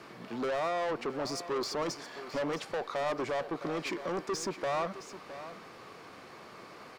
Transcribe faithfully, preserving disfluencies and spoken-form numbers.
layout, algumas exposições realmente focado já para o cliente antecipar